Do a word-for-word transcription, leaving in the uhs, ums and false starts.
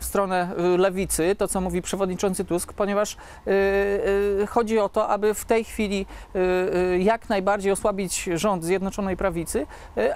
w stronę lewicy, to co mówi przewodniczący Tusk, ponieważ y, y, chodzi o to, aby w tej chwili y, y, jak najbardziej osłabić rząd Zjednoczonej Prawicy, y,